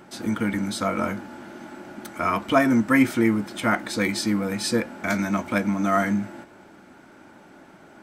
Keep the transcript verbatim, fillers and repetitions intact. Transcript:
including the solo. Uh, I'll play them briefly with the track so you see where they sit, and then I'll play them on their own.